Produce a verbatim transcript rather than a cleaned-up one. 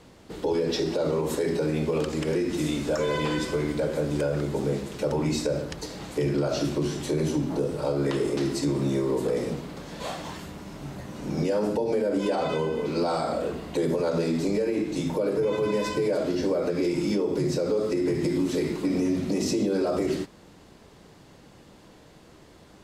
Poi accettare l'offerta di Nicola Zingaretti di dare la mia disponibilità a candidarmi come capolista per la circoscrizione sud alle elezioni europee. Mi ha un po' meravigliato la telefonata di Zingaretti, il quale però poi mi ha spiegato, dice guarda che io ho pensato a te perché tu sei nel, nel segno dell'apertura.